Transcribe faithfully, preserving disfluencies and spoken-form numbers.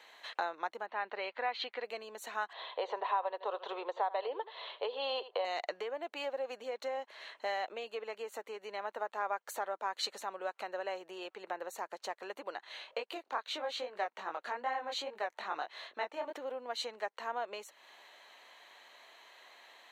මතිමතාන්තර ඒකරාශී කර ගැනීම සහ ඒ සඳහා වන තොරතුරු විමසා බැලීම. එහි දෙවන පියවර විදිහට මේ ගෙවිලගේ සතියේදී නැවත වතාවක් සර්වපාක්ෂික සමුළුවක් ඇඳවලා එහිදී ඒ පිළිබඳව සාකච්ඡා කරලා තිබුණා. එක් එක් පක්ෂ වශයෙන් ගත්තාම, කණ්ඩායම් වශයෙන් ගත්තාම, මැති ඇමතිවරුන් වශයෙන් ගත්තාම මේ